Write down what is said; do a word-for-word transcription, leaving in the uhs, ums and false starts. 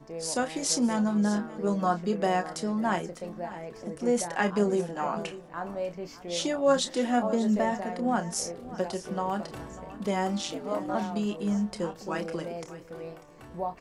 Sofia Simenovna will not be back till night. At least I believe not. She was to have been back at once, but if not, then she will not be in till quite late.